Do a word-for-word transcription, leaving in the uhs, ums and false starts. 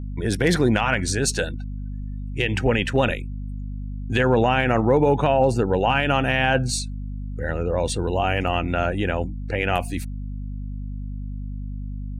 is basically non-existent in twenty twenty. They're relying on robocalls. They're relying on ads. Apparently, they're also relying on, uh, you know, paying off the